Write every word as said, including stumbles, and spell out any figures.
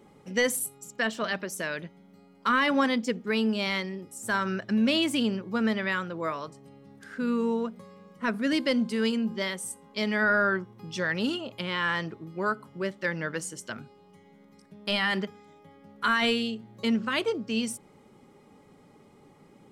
This special episode, I wanted to bring in some amazing women around the world who have really been doing this inner journey and work with their nervous system. And I invited these